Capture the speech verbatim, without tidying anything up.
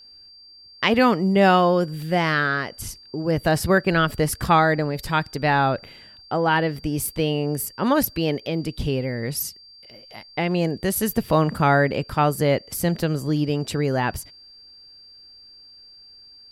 I don't know that with us working off this card, and we've talked about a lot of these things almost being indicators. I mean, this is the phone card. It calls it symptoms leading to relapse.